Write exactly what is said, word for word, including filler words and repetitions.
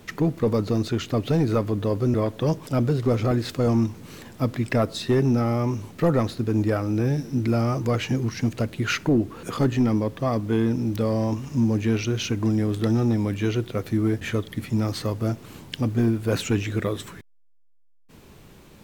szkół prowadzących kształcenie zawodowe o to, aby zgłaszali swoją aplikację na program stypendialny dla właśnie uczniów takich szkół. Chodzi nam o to, aby do młodzieży, szczególnie uzdolnionej młodzieży, trafiły środki finansowe, aby wesprzeć ich rozwój.